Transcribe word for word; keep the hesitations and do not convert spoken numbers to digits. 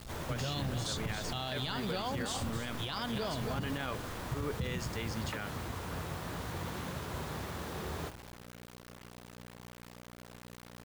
questions that we ask uh, everybody here on the Ramble. Jan Gomes. Want to know, who is Daisy Chung?